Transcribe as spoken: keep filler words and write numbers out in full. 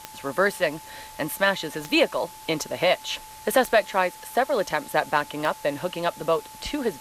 reversing and smashes his vehicle into the hitch. The suspect tries several attempts at backing up and hooking up the boat to his